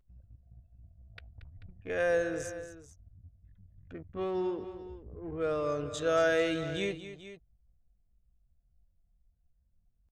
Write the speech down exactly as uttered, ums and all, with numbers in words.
Because people will enjoy you